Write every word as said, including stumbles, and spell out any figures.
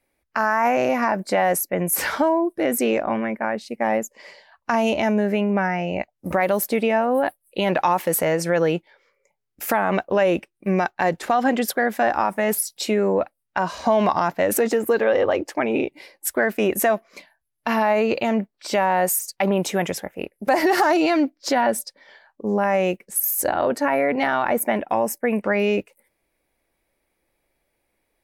I have just been so busy. Oh my gosh, you guys. I am moving my bridal studio and offices really from like a twelve hundred square foot office to a home office, which is literally like twenty square feet. So I am just, I mean, two hundred square feet, but I am just like so tired now. I spent all spring break